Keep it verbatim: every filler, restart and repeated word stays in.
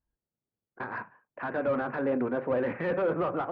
อ่ะถ้าจะโดนนะทะเลหนูนะสวยเลย รถเรา